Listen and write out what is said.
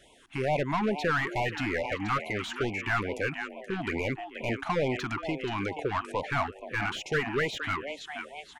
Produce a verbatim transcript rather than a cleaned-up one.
He had a momentary idea of knocking Scrooge down with it, holding him, and calling to the people in the court for help and a straight waistcoat.